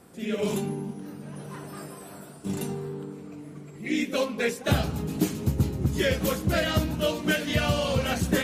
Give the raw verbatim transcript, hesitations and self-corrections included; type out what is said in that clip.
Tío, ¿y dónde está? Llego esperando media hora.